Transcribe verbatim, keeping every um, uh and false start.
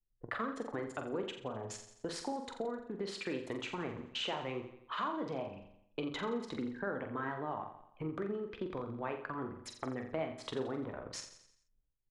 the consequence of which was the school tore through the streets in triumph, shouting, "Holiday!" in tones to be heard a mile off, and bringing people in white garments from their beds to the windows.